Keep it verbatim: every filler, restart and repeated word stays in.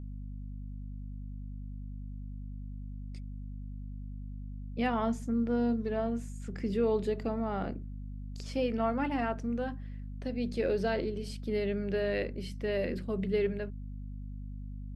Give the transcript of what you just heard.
Ya aslında biraz sıkıcı olacak ama şey normal hayatımda tabii ki özel ilişkilerimde işte hobilerimde